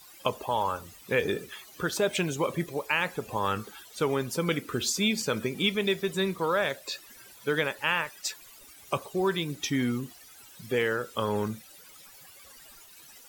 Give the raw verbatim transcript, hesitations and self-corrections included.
upon. Perception is what people act upon. So when somebody perceives something, even if it's incorrect, they're going to act according to their own